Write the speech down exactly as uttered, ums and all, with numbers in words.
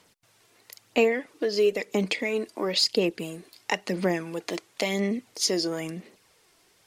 Air was either entering or escaping at the rim with a thin, sizzling